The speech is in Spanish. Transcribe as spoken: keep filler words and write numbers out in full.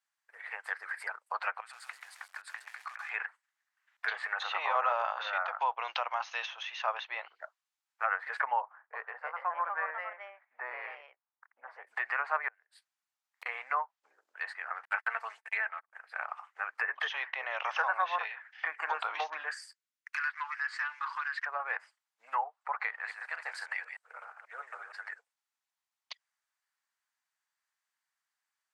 inteligencia artificial. Otra cosa es que hay aspectos que hay que corregir. Pero si no estás sí, a favor, ahora de... sí te puedo preguntar más de eso si sabes bien. Claro, es que es como, eh, ¿estás a favor de, de, de, no sé, de, de los aviones? Eh, no, es que me parece una tontería enorme, o sea... Te, te, sí, tiene razón, ¿estás a favor sí, que, que, los móviles, que los móviles sean mejores cada vez? No, ¿por qué? Es, es que no tiene sentido, de verdad, yo no veo sentido.